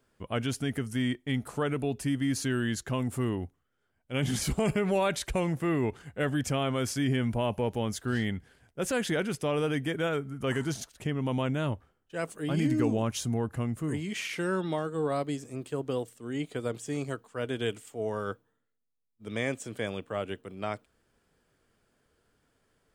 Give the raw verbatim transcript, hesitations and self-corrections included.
I just think of the incredible T V series Kung Fu, and I just want to watch Kung Fu every time I see him pop up on screen. That's actually, I just thought of that again, uh, like it just came to my mind now. Jeff, are I you, need to go watch some more Kung Fu. Are you sure Margot Robbie's in Kill Bill three? Because I'm seeing her credited for the Manson Family Project, but not...